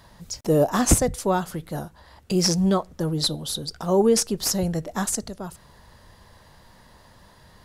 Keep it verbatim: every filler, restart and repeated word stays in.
The asset for Africa is not the resources. I always keep saying that the asset of Africa